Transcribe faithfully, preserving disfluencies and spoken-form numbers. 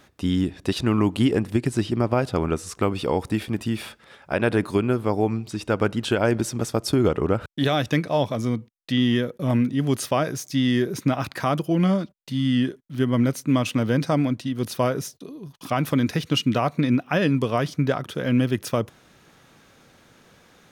Die Technologie entwickelt sich immer weiter und das ist, glaube ich, auch definitiv einer der Gründe, warum sich da bei D J I ein bisschen was verzögert, oder? Ja, ich denke auch. Also die ähm, Evo zwei ist, die, ist eine acht K-Drohne, die wir beim letzten Mal schon erwähnt haben und die Evo zwei ist rein von den technischen Daten in allen Bereichen der aktuellen Mavic zwei